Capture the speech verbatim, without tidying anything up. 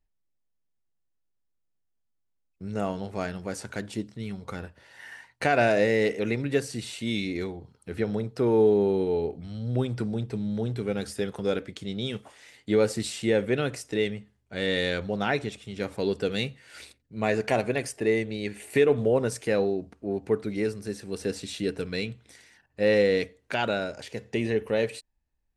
Não, não vai, não vai sacar de jeito nenhum, cara. Cara, é, eu lembro de assistir, eu, eu via muito, muito, muito, muito Venom Extreme quando eu era pequenininho, e eu assistia Venom Extreme, é, Monarch, acho que a gente já falou também, mas, cara, Venom Extreme, Feromonas, que é o, o português, não sei se você assistia também, é, cara, acho que é Tasercraft,